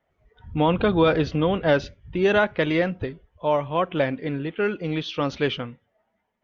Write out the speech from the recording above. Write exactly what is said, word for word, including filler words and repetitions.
Moncagua is known as "Tierra Caliente" or "hot land" in literal English translation.